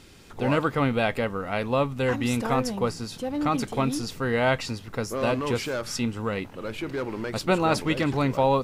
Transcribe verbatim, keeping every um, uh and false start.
They're what? never coming back ever. I love there I'm being starving. consequences consequences for your actions because well, that no just chef, seems right. But I should be able to make I spent last weegg playing Fallout